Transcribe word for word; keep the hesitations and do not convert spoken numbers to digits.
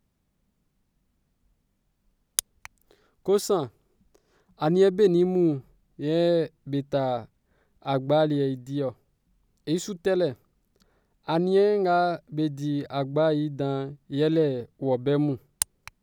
Kosa ania benimu ye beta agba lidiyo isu tele anie nga bedi agba idan yele wobemu